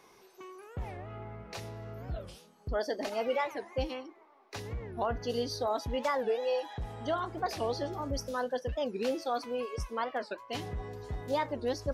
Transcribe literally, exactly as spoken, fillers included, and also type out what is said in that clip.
थोड़ा सा धनिया भी डाल सकते हैं, हॉट चिली सॉस भी डाल देंगे। जो आपके पास सॉसेस हो आप इस्तेमाल कर सकते हैं, ग्रीन सॉस भी इस्तेमाल कर सकते हैं। ये आपके ड्रेस के